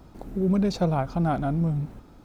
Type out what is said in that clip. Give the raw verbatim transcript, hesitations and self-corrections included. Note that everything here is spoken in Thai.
กูไม่ได้ฉลาดขนาดนั้นมึง